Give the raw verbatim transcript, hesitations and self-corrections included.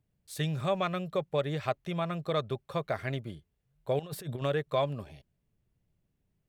ସିଂହମାନଙ୍କ ପରି ହାତୀମାନଙ୍କର ଦୁଃଖ କାହାଣୀ ବି, କୌଣସି ଗୁଣରେ କମ୍ ନୁହେଁ ।